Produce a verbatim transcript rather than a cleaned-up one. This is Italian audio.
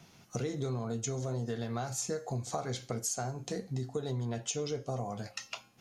Ridono le giovani dell'Emazia con fare sprezzante di quelle minacciose parole.